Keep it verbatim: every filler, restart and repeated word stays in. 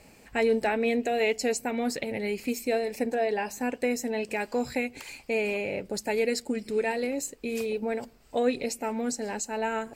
Ayuntamiento. De hecho, estamos en el edificio del Centro de las Artes, en el que acoge eh, pues talleres culturales, y bueno, hoy estamos en la sala